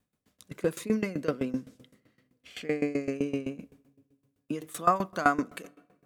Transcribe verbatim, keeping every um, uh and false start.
קלפים נהדרים שיצרה אותם,